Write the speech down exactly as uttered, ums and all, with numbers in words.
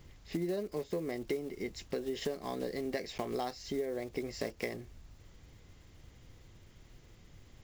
Sweden also maintained its position on the index from last year, ranking second.